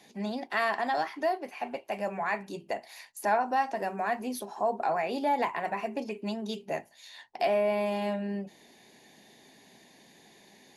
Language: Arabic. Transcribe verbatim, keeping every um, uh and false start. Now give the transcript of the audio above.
اتنين آه، انا واحده بتحب التجمعات جدا، سواء بقى تجمعات دي صحاب او عيله. لا انا بحب الاتنين جدا. آم،